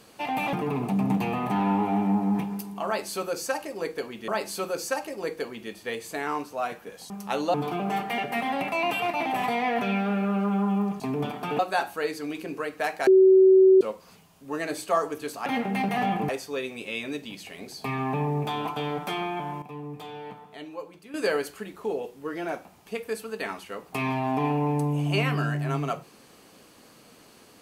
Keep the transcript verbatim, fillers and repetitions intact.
All right, so the second lick that we did. All right, so the second lick that we did today sounds like this. I love, love that phrase, and we can break that guy. So we're going to start with just isolating the A and the D strings. And what we do there is pretty cool. We're going to pick this with a downstroke, hammer, and I'm going to